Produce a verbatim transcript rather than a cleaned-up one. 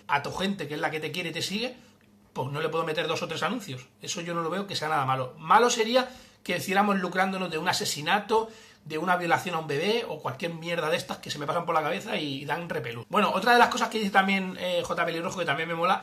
a tu gente, que es la que te quiere y te sigue, pues no le puedo meter dos o tres anuncios. Eso yo no lo veo que sea nada malo. Malo sería que hiciéramos lucrándonos de un asesinato, de una violación a un bebé o cualquier mierda de estas que se me pasan por la cabeza y dan repelús. Bueno, otra de las cosas que dice también eh, J. Pelirrojo, que también me mola,